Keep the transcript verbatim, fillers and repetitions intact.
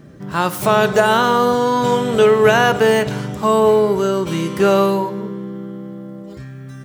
How far down the rabbit hole will we go?